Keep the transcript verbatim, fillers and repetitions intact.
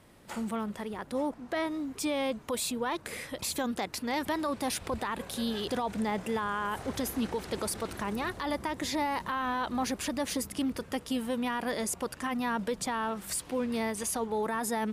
wolontariatu. Będzie posiłek świąteczny, będą też podarki drobne dla uczestników tego spotkania, ale także, a może przede wszystkim to taki wymiar spotkania, bycia wspólnie ze sobą razem,